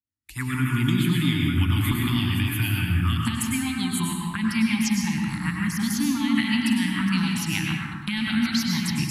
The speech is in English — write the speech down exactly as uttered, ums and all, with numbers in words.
K one oh three News Radio, one oh three point nine F M. That's the old local. I'm Danielle Stenbecker. We're listening live anytime on the Odyssey app and on our smart speakers.